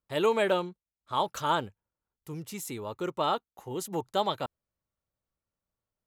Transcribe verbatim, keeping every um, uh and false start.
Hello madam, हांव खान. तुमची सेवा करपाक खोस भोगता म्हाका.